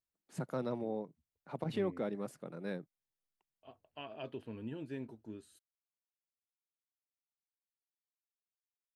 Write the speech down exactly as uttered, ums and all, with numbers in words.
魚も幅うん。広くありますからね。あ、あ、あとその日本全国